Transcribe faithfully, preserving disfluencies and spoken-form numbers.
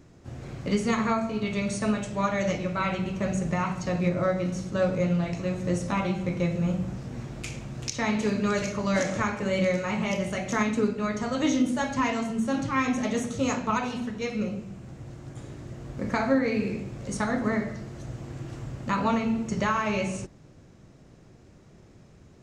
It is not healthy to drink so much water that your body becomes a bathtub your organs float in like loofahs. Fatty, forgive me. Trying to ignore the caloric calculator in my head is like trying to ignore television subtitles, and sometimes I just can't. Body, forgive me. Recovery is hard work. Not wanting to die is